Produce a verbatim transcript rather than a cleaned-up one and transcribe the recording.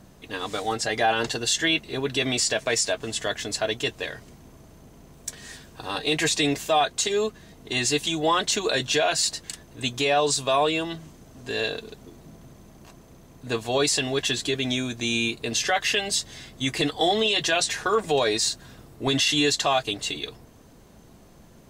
now, but once I got onto the street, it would give me step-by-step instructions how to get there. Uh, interesting thought too is if you want to adjust the Gale's volume, the the voice in which is giving you the instructions, you can only adjust her voice when she is talking to you.